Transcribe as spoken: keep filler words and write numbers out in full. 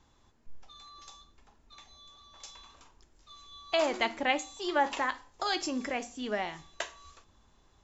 Это красиво-то очень красивая.